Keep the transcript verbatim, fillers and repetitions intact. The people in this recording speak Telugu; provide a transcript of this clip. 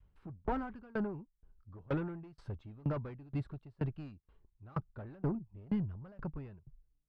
ఫుట్బాల్ ఆటగాళ్లను గుహల నుండి సజీవంగా బయటకు తీసుకొచ్చేసరికి నా కళ్ళను నేనే నమ్మలేకపోయాను.